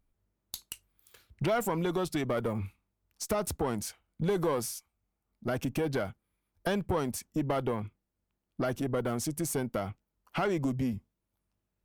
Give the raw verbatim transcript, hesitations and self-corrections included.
Drive from Lagos to Ibadan. Start point, Lagos, like Ikeja. End point, Ibadan, like Ibadan city center. How e go be?